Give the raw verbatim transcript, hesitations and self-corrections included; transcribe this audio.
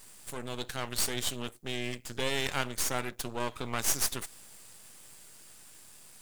for another conversation with me. Today, I'm excited to welcome my sister